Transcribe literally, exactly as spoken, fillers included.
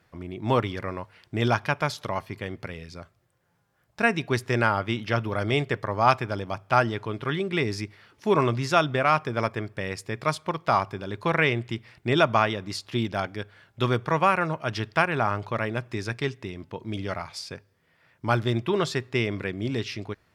uomini morirono nella catastrofica impresa. Tre di queste navi, già duramente provate dalle battaglie contro gli inglesi, furono disalberate dalla tempesta e trasportate dalle correnti nella baia di Stredag, dove provarono a gettare l'ancora in attesa che il tempo migliorasse. Ma il ventuno settembre millecinquecento